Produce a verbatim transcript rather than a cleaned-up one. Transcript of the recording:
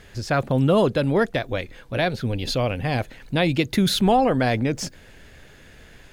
The South Pole, no, it doesn't work that way. What happens when you saw it in half? Now you get two smaller magnets